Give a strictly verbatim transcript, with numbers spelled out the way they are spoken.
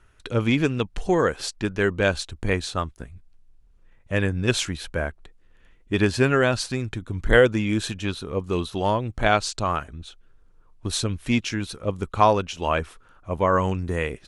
of even the poorest did their best to pay something. And in this respect, it is interesting to compare the usages of those long past times with some features of the college life of our own days.